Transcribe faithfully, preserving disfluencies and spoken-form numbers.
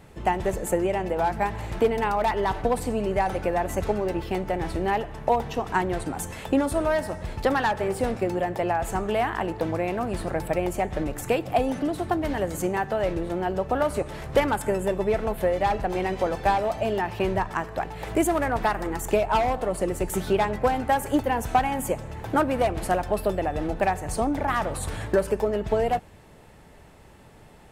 se dieran de baja, tienen ahora la posibilidad de quedarse como dirigente nacional ocho años más. Y no solo eso, llama la atención que durante la asamblea Alito Moreno hizo referencia al Pemex Gate e incluso también al asesinato de Luis Donaldo Colosio, temas que desde el gobierno federal también han colocado en la agenda actual. Dice Moreno Cárdenas que a otros se les exigirán cuentas y transparencia. No olvidemos al apóstol de la democracia, son raros los que con el poder